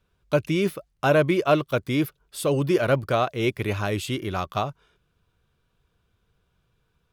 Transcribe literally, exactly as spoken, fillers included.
Qatif عربی Al Qatif سعودی عرب کا ایک رہائشی علاقہ